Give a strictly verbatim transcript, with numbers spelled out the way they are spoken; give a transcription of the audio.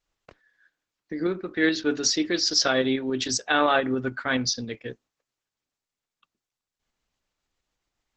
The group appears with a secret society which is allied with a crime syndicate.